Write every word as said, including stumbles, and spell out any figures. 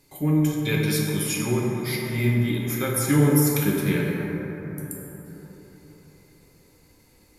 Grund der Diskussion stehen die Inflationskriterien.